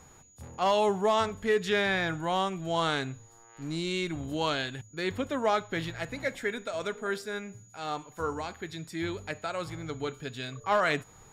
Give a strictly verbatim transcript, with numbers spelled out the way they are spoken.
Oh, wrong pigeon. Wrong one. Need wood. They put the rock pigeon. I think I traded the other person um, for a rock pigeon too. I thought I was getting the wood pigeon. All right.